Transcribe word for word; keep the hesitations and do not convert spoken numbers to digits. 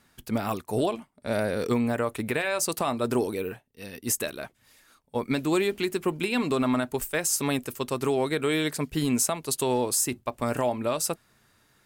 ute med alkohol. Uh, unga röker gräs och tar andra droger uh, istället. Och, men då är det ju ett litet problem då när man är på fest och man inte får ta droger. Då är det liksom pinsamt att stå och sippa på en Ramlösa.